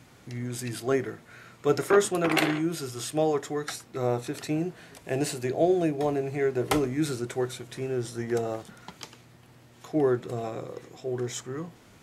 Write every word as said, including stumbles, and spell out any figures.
use these later. But the first one that we're going to use is the smaller Torx uh, fifteen, and this is the only one in here that really uses the Torx fifteen, is the uh, cord uh, holder screw.